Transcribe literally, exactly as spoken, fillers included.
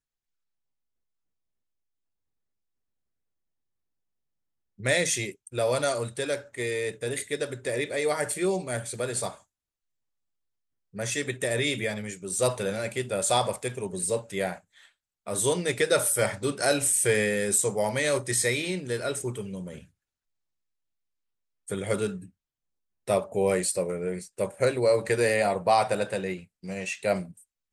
ماشي، لو انا قلت لك آه، التاريخ كده بالتقريب اي واحد فيهم احسبها لي صح. ماشي بالتقريب يعني مش بالظبط، لان انا كده صعب افتكره بالظبط يعني. اظن كده في حدود ألف وسبعمية وتسعين لل ألف وتمنمية، في الحدود دي. طب كويس، طب طب حلو قوي كده، ايه أربعة تلاتة ليا، ماشي كمل.